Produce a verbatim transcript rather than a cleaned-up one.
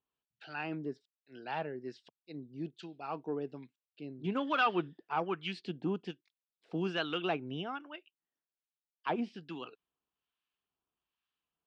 climb this ladder, this fucking YouTube algorithm. Fucking... You know what I would I would used to do to foods that look like neon, way? I used to do a